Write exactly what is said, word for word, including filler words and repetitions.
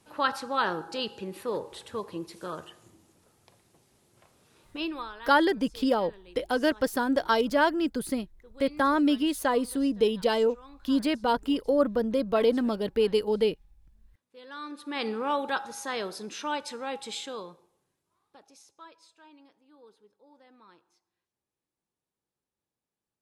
quite a while, deep in thought, talking to God. Meanwhile, कल दिक्खी आओ ते अगर पसंद आई जाग नी तुसें ते तां मिगी साई सूई देई जाएओ की जे बाकी होर बंदे बड़े न मगर पेदे ओह्दे. The alarmed men rolled up the sails and tried to row to shore, but despite straining at the oars with all their might,